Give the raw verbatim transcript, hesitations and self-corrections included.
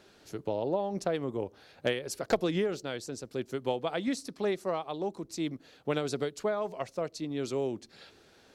football a long time ago. Uh, it's a couple of years now since I played football, but I used to play for a, a local team when I was about twelve or thirteen years old.